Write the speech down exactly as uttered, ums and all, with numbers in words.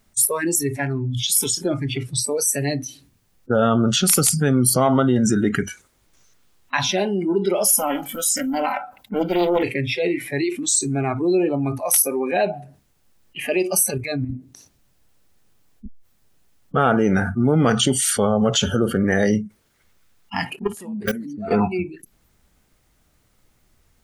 مستواه نزلت يعني، مانشستر سيتي ما كانش في مستواه السنه دي. ده مانشستر سيتي مستواه عمال ينزل ليه كده؟ عشان رودري اثر عليهم في نص الملعب. رودري هو اللي كان شايل الفريق في نص الملعب. رودري لما تاثر وغاب الفريق اتاثر جامد. ما علينا، المهم هنشوف ماتش حلو في النهائي. بص هو بإذن الله يعني